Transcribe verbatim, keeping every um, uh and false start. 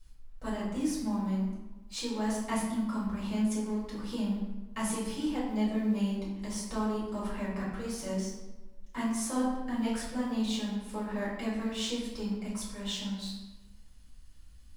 But at this moment she was as incomprehensible to him as if he had never made a study of her caprices and sought an explanation for her ever-shifting expressions.